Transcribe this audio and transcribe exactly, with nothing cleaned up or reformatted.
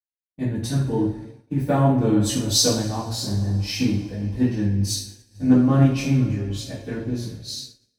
In the temple, he found those who were selling oxen and sheep and pigeons, and the money changers at their business.